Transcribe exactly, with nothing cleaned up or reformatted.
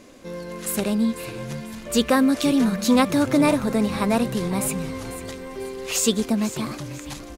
それに時間も距離も気が遠くなるほどに離れていますが、不思議とまた